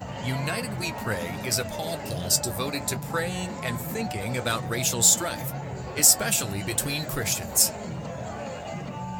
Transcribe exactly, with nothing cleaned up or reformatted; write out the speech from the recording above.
United We Pray is a podcast devoted to praying and thinking about racial strife, especially between Christians.